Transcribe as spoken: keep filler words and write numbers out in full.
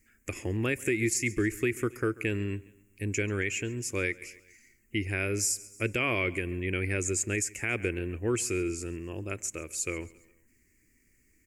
the home life that you see briefly for Kirk in, in Generations. Like, he has a dog, and, you know, he has this nice cabin and horses and all that stuff. So